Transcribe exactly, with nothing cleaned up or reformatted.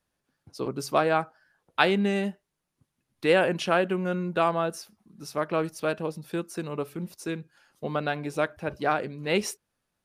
So, das war ja eine der Entscheidungen damals, das war, glaube ich, zweitausendvierzehn oder fünfzehn, wo man dann gesagt hat: „Ja, im nächsten“